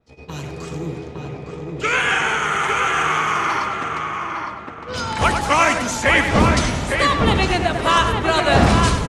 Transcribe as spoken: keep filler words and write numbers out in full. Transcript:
Our crew, our crew. I tried to save her! Stop living in the past, brother!